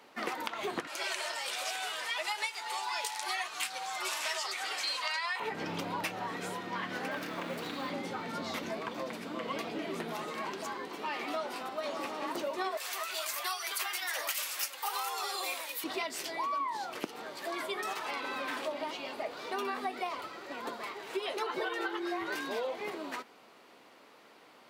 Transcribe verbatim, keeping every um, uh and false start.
Catch three of them. Can you see them? No, not like that. No, put them on the ground.